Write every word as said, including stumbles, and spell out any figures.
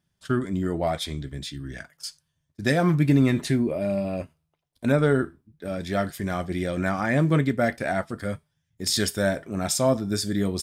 Crew, and you're watching DaVinci Reacts. Today I'm going to be getting into uh, another uh, Geography Now video. Now I am going to get back to Africa. It's just that when I saw that this video was